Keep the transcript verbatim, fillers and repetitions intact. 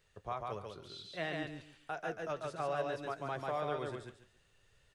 apocalypses. And I, I, I'll, just, I'll add this. My, my father was a